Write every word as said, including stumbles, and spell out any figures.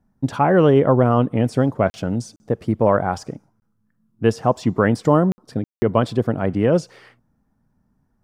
entirely around answering questions that people are asking. This helps you brainstorm. It's going to give you a bunch of different ideas.